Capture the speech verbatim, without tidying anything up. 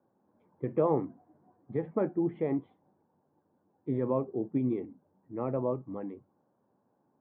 The term "just my two cents" is about opinion, not about money.